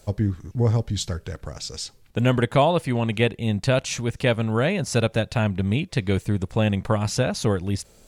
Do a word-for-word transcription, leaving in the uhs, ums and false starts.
help you, we'll help you start that process. The number to call if you want to get in touch with Kevin Ray and set up that time to meet to go through the planning process, or at least